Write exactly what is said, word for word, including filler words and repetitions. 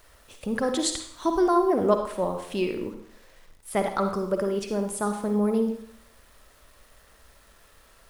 I think I'll just hop along and look for a few, said Uncle Wiggily to himself one morning.